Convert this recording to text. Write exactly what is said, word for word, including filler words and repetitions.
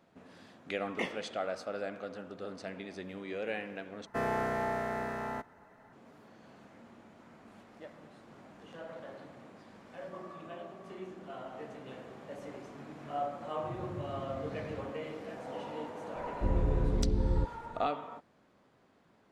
get on to a fresh start. As far as I'm concerned, two thousand seventeen is a new year, and I'm going to. Yeah. Tushar Prakash. I have a book series. Uh, it's India Test series. Uh, how do you uh, look at the one day, especially starting? Uh,